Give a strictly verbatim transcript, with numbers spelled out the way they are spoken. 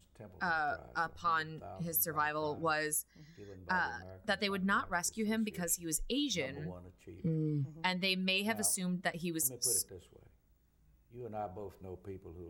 uh, upon his survival was uh, that they would not rescue him because he was Asian, mm. and they may have now, assumed that he was. Let me put it this way: you and I both know people who